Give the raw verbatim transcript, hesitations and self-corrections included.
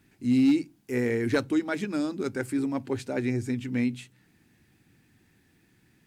E é, eu já estou imaginando, até fiz uma postagem recentemente,